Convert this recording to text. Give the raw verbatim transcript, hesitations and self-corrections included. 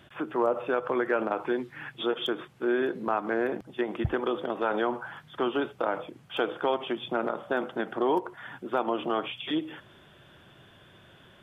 Sytuacja polega na tym, że wszyscy mamy dzięki tym rozwiązaniom skorzystać, przeskoczyć na następny próg zamożności.